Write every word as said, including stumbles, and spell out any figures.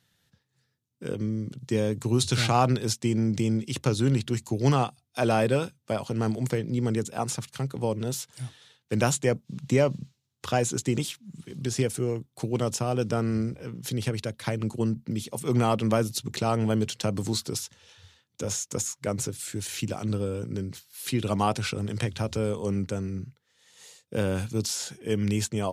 ähm, der größte ja. Schaden ist, den, den ich persönlich durch Corona erleide, weil auch in meinem Umfeld niemand jetzt ernsthaft krank geworden ist. Ja. Wenn das der, der Preis ist, den ich bisher für Corona zahle, dann äh, finde ich, habe ich da keinen Grund, mich auf irgendeine Art und Weise zu beklagen, weil mir total bewusst ist, dass das Ganze für viele andere einen viel dramatischeren Impact hatte und dann äh, wird es im nächsten Jahr